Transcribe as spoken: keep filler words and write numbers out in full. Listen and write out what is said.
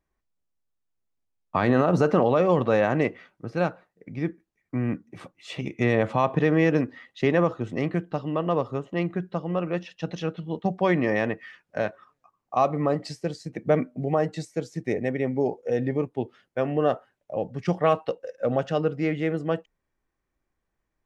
Aynen abi, zaten olay orada yani. Mesela gidip m, f- şey e, Fa Premier'in şeyine bakıyorsun. En kötü takımlarına bakıyorsun. En kötü takımlar bile ç- çatır çatır to- top oynuyor yani. E, Abi Manchester City, ben bu Manchester City, ne bileyim bu e, Liverpool, ben buna, bu çok rahat e, maç alır diyeceğimiz maç